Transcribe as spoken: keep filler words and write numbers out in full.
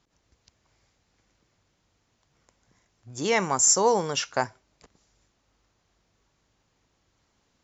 демо солнышко